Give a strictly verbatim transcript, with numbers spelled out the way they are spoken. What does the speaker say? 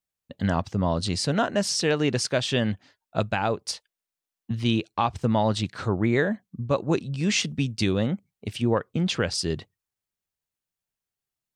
in ophthalmology. So not necessarily a discussion about the ophthalmology career, but what you should be doing if you are interested